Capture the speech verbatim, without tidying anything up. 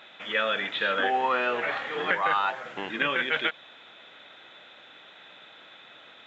Yell at each other. Spoiled, rot. You know what you used to